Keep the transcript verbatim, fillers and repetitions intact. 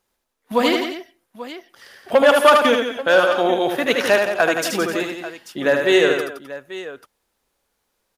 Vous voyez, Vous voyez Première fois que euh, on fait des crêpes avec Timothée, il avait... Euh, il avait euh,